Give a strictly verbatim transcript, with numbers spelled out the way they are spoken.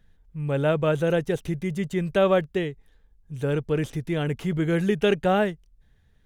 मला बाजाराच्या स्थितीची चिंता वाटते. जर परिस्थिती आणखी बिघडली तर काय?